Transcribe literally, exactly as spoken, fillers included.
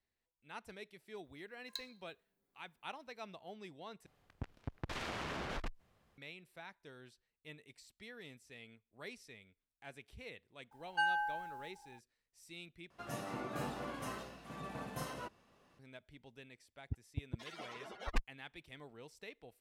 not to make you feel weird or anything, but I've, I don't think I'm the only one to main factors in experiencing racing as a kid, like growing up, going to races, seeing people and that people didn't expect to see in the midways, and that became a real staple.